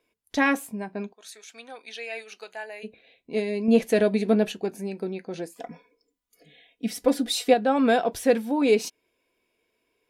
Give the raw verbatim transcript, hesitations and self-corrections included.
czas na ten kurs już minął i że ja już go dalej nie chcę robić, bo na przykład z niego nie korzystam. I w sposób świadomy obserwuję